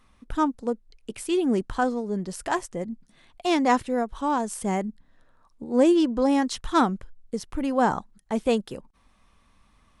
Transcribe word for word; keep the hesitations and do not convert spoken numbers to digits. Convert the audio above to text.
Pump looked exceedingly puzzled and disgusted, and after a pause said, "Lady Blanche Pump is pretty well, I thank you."